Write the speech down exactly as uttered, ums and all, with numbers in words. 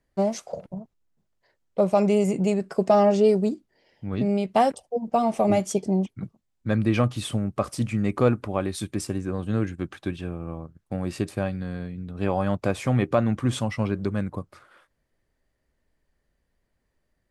Non, je crois. Enfin, des, des copains G, oui, Oui. mais pas trop, pas Ou informatique, non. m- même des gens qui sont partis d'une école pour aller se spécialiser dans une autre, je veux plutôt dire, euh, qui ont essayé de faire une, une réorientation, mais pas non plus sans changer de domaine, quoi.